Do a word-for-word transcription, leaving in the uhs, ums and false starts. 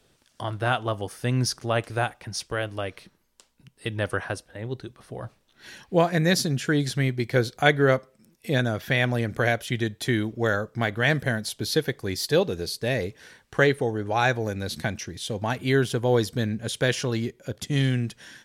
on that level, things like that can spread like it never has been able to before. Well, and this intrigues me because I grew up in a family, and perhaps you did too, where my grandparents specifically, still to this day, pray for revival in this country. So my ears have always been especially attuned